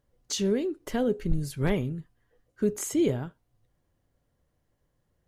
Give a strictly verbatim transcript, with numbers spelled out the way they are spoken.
During Telepinu's reign, Huzziya.